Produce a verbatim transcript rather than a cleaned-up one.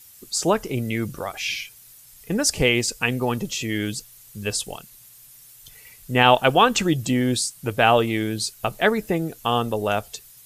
select a new brush. In this case, I'm going to choose this one. Now, I want to reduce the values of everything on the left